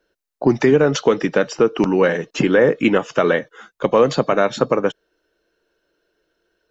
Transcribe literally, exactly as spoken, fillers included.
Conté grans quantitats de toluè, xilè i naftalè, que poden separar-se per destil·lació.